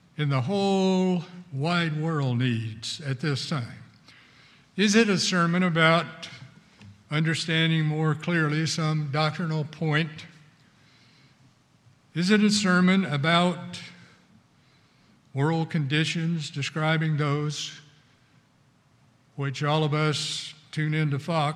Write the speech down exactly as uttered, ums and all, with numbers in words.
in the whole wide world needs at this time? Is it a sermon about understanding more clearly some doctrinal point? Is it a sermon about world conditions, describing those which all of us tune into Fox